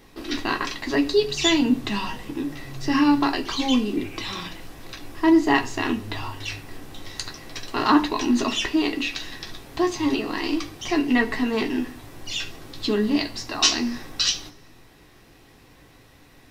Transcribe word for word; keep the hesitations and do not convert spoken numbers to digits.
that, because I keep saying darling. So how about I call you darling? How does that sound, darling? Well, that one was off pitch. But anyway, come, no, come in. Your lips, darling.